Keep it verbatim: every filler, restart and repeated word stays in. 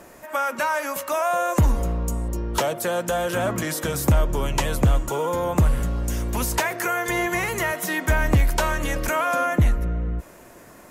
Падаю в кому, хотя даже близко с тобой не знакомы. Пускай кроме меня тебя никто не тронет.